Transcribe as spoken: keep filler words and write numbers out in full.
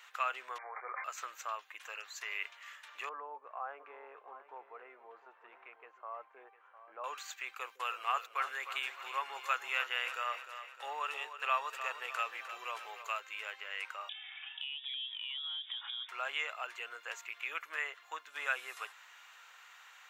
कारी महमूद हसन साहब की तरफ से। जो लोग आएंगे उनको बड़े ही मौजूद तरीके के साथ लाउड स्पीकर पर नात पढ़ने की पूरा मौका दिया जाएगा और तिलावत करने का भी पूरा मौका दिया जाएगा। लाइए अल जन्नत इंस्टीट्यूट में खुद भी आइए।